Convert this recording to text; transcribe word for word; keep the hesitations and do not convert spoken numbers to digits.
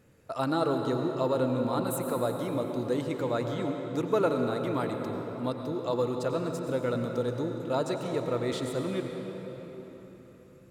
ಅನಾರೋಗ್ಯವು ಅವರನ್ನು ಮಾನಸಿಕವಾಗಿ ಮತ್ತು ದೈಹಿಕವಾಗಿಯೂ ದುರ್ಬಲರನ್ನಾಗಿ ಮಾಡಿತು ಮತ್ತು ಅವರು ಚಲನಚಿತ್ರಗಳನ್ನು ತೊರೆದು ರಾಜಕೀಯ ಪ್ರವೇಶಿಸಲು ನಿರ್ಧರಿಸಿದರು.